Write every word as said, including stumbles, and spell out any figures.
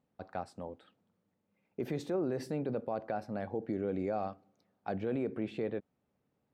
podcast note. If you're still listening to the podcast, and I hope you really are, I'd really appreciate it